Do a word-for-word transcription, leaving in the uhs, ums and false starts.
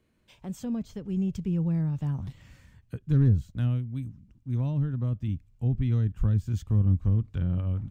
And so much that we need to be aware of, Alan. Uh, there is. Now, we, we've all heard about the opioid crisis, quote unquote. Uh,